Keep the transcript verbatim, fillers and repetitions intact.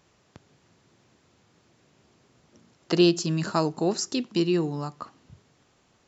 третий михалковский переулок